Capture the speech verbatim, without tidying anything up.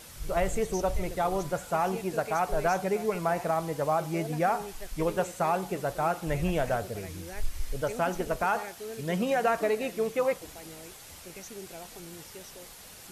तो ऐसी सूरत में क्या वो दस साल की ज़कात अदा करेगी? उलमाए किराम ने जवाब ये दिया कि वो दस साल की ज़कात नहीं अदा करेगी। तो दस साल की ज़कात नहीं अदा करेगी क्योंकि वो